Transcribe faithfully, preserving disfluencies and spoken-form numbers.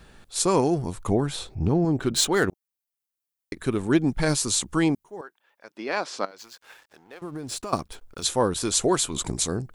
So, of course, no one could swear to it. It could have ridden past the Supreme Court at the ass sizes and never been stopped, as far as this horse was concerned.